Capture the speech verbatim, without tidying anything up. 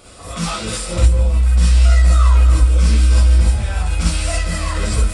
Alles verloren.